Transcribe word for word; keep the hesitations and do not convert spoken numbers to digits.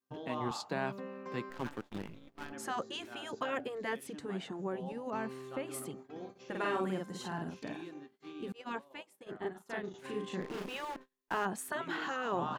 and your staff, they comfort me. So if you are in that situation where you are facing the valley of the shadow of death, if you are facing a certain future, if you uh, somehow